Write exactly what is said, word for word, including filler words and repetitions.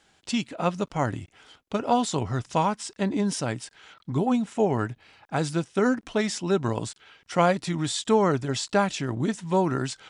critique of the party, but also her thoughts and insights going forward as the third-place Liberals try to restore their stature with voters